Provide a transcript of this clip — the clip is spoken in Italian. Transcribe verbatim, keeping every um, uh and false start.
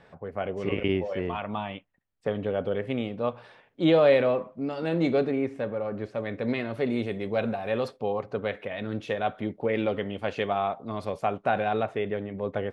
puoi fare quello che Sì, vuoi, ma sì. ormai sei un giocatore finito. Io ero, no- non dico triste, però giustamente meno felice di guardare lo sport perché non c'era più quello che mi faceva, non lo so, saltare dalla sedia ogni volta che